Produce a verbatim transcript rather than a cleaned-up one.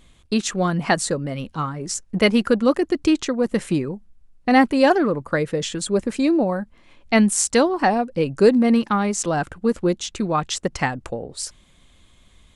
Each one had so many eyes that he could look at the teacher with a few, and at the other little crayfishes with a few more, and still have a good many eyes left with which to watch the tadpoles.